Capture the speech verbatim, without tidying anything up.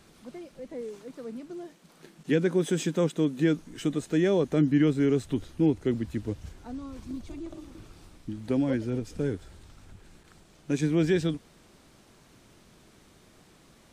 Вот это, этого не было? Я так вот все считал, что где что-то стояло, там березы и растут. Ну вот как бы типа. Оно ничего не было? Дома ведь зарастают. Значит, вот здесь вот